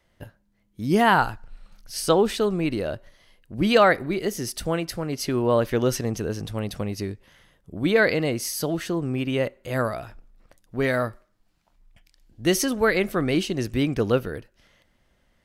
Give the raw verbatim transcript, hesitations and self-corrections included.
Yeah, social media. We are, we, this is twenty twenty-two. Well, if you're listening to this in twenty twenty-two, we are in a social media era where this is where information is being delivered.